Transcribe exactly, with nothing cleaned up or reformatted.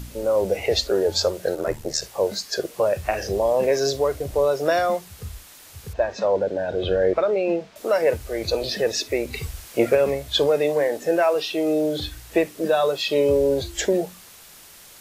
know the history of something like we're supposed to. But as long as it's working for us now, that's all that matters, right? But I mean, I'm not here to preach, I'm just here to speak. You feel me? So whether you're wearing ten dollar shoes, fifty dollar shoes, two